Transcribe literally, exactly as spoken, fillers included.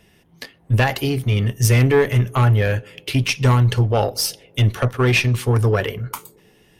That evening, Xander and Anya teach Dawn to waltz, in preparation for the wedding.